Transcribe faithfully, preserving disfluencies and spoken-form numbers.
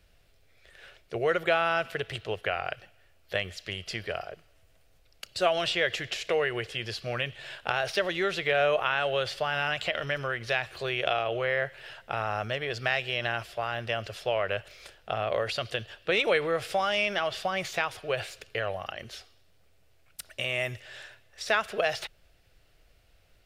The word of God for the people of God. Thanks be to God. So I want to share a true story with you this morning. Uh, several years ago, I was flying out. I can't remember exactly uh, where. Uh, maybe it was Maggie and I flying down to Florida uh, or something. But anyway, we were flying. I was flying Southwest Airlines. And Southwest